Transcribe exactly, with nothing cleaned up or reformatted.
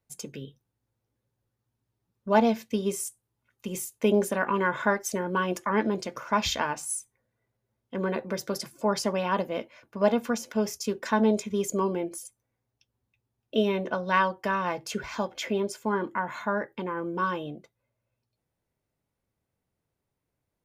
to be? What if these, these things that are on our hearts and our minds aren't meant to crush us, and we're, not, we're supposed to force our way out of it? But what if we're supposed to come into these moments and allow God to help transform our heart and our mind?